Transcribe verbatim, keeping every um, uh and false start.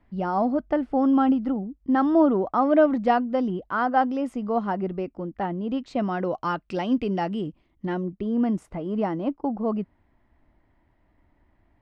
ಯಾವ್ ಹೊತ್ತಲ್ ಫೋನ್ ಮಾಡಿದ್ರೂ ನಮ್ಮೋರು ಅವ್ರವ್ರ್ ಜಾಗ್ದಲ್ಲಿ ಆಗಾಗ್ಲೇ ಸಿಗೋ ಹಾಗಿರ್ಬೇಕೂಂತ ನಿರೀಕ್ಷೆ ಮಾಡೋ ಆ ಕ್ಲೈಂಟಿಂದಾಗಿ ನಮ್ ಟೀಮಿನ್ ಸ್ಥೈರ್ಯನೇ ಕುಗ್ಗ್‌ಹೋಗಿತ್ತು.